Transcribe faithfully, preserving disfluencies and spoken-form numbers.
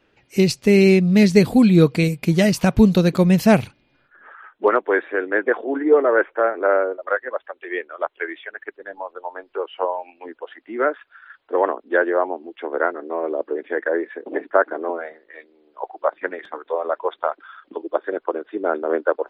este mes de julio que, que ya está a punto de comenzar? Bueno, pues el mes de julio la, está, la, la verdad que bastante bien, ¿no? Las previsiones que tenemos de momento son muy positivas, pero bueno, ya llevamos muchos veranos, ¿no? La provincia de Cádiz destaca, ¿no? En, en ocupaciones y sobre todo en la costa, ocupaciones por encima del noventa por